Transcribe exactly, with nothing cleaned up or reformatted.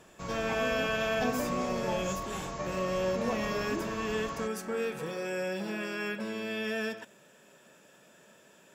Benedictus qui venit.